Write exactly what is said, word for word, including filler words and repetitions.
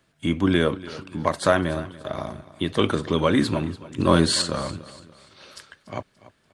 и были борцами не только с глобализмом, но и с